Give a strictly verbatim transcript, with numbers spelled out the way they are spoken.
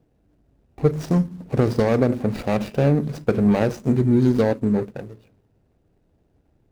Putzen oder Säubern von Schadstellen ist bei den meisten Gemüsesorten notwendig.